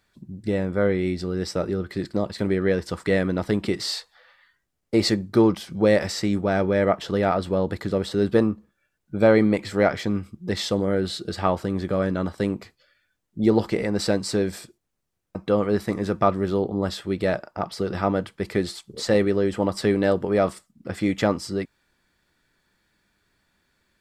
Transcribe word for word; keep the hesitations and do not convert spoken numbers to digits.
game very easily, this, that, the other, because it's not. It's going to be a really tough game, and I think it's it's a good way to see where we're actually at as well, because obviously there's been very mixed reaction this summer as as how things are going, and I think you look at it in the sense of, I don't really think there's a bad result unless we get absolutely hammered, because say we lose one or two nil, but we have a few chances.